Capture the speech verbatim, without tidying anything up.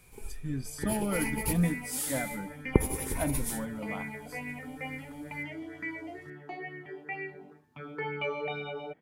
'Tis sword in its scabbard, and the boy relaxed.